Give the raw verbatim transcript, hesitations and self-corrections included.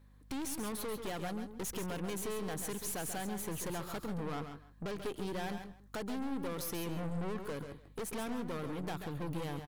تیس نو سو اکیاون اس کے مرنے سے نہ صرف ساسانی سلسلہ ختم ہوا بلکہ ایران قدیمی دور سے منہ موڑ کر اسلامی دور میں داخل ہو گیا۔